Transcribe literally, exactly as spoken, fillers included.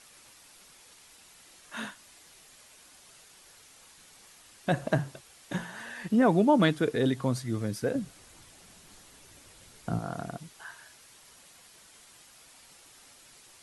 Em algum momento ele conseguiu vencer? Ah,